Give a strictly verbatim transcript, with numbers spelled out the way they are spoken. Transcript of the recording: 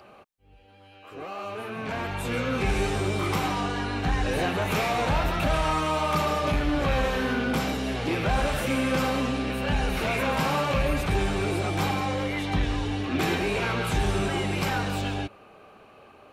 Crawling back to you. Ever thought of calling when you're out of field? Cause I always do. Maybe I'm too